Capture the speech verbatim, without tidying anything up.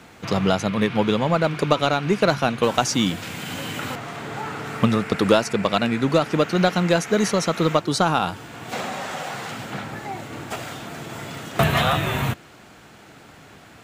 Setelah belasan unit mobil pemadam kebakaran dikerahkan ke lokasi. Menurut petugas, kebakaran diduga akibat ledakan gas dari salah satu tempat usaha.